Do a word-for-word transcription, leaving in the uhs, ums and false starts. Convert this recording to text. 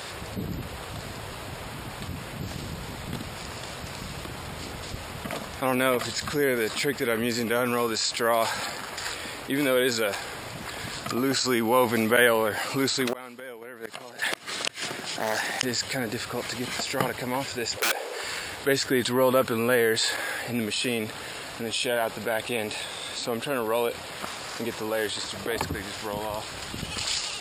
I don't know if it's clear the trick that I'm using to unroll this straw, even though it is a loosely woven bale or loosely wound bale, whatever they call it. Uh, it is kind of difficult to get the straw to come off this, but basically it's rolled up in layers in the machine and then shed out the back end. So I'm trying to roll it and get the layers just to basically just roll off.